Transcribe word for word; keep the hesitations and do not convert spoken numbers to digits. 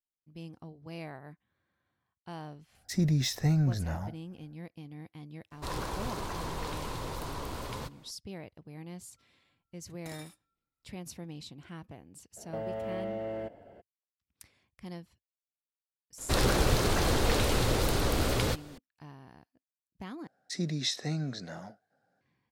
being aware of see these things what's now. happening in your inner and your outer world, in your spirit. Awareness is where transformation happens. So we can kind of see uh, balance. See these things now.